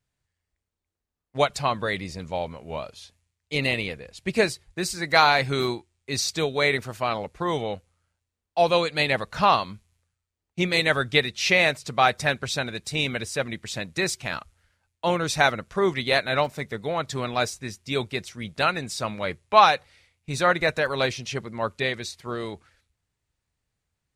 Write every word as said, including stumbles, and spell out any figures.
what Tom Brady's involvement was in any of this. Because this is a guy who is still waiting for final approval. Although it may never come, he may never get a chance to buy ten percent of the team at a seventy percent discount. Owners haven't approved it yet, and I don't think they're going to unless this deal gets redone in some way. But he's already got that relationship with Mark Davis through